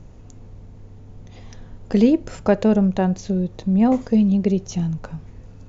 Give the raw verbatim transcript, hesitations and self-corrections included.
клип в котором танцует мелкая негритянка